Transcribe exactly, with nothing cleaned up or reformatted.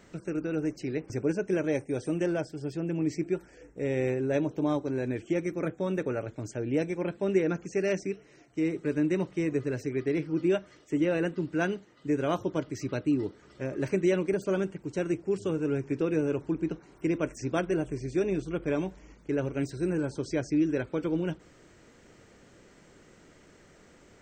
los territorios de Chile. Por eso es que la reactivación de la Asociación de Municipios eh, la hemos tomado con la energía que corresponde, con la responsabilidad que corresponde, y además quisiera decir que pretendemos que desde la Secretaría Ejecutiva se lleve adelante un plan de trabajo participativo. Eh, la gente ya no quiere solamente escuchar discursos desde los escritorios, desde los púlpitos, quiere participar de las decisiones, y nosotros esperamos que las organizaciones de la sociedad civil de las cuatro comunas